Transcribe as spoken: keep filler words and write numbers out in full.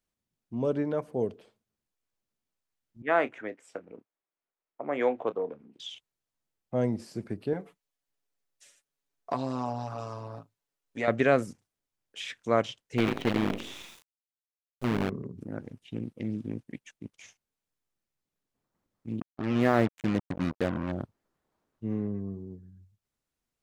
Marineford. Dünya hükümeti sanırım. Ama Yonko da olabilir. Hangisi peki? Aa, ya biraz şıklar tehlikeliymiş. Hmm. Yani kim en büyük üç güç? Dünya hükümeti diyeceğim ya. Hmm.